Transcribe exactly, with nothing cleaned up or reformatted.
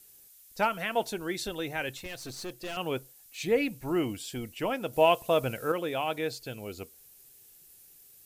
Tom Hamilton recently had a chance to sit down with Jay Bruce, who joined the ball club in early August and was a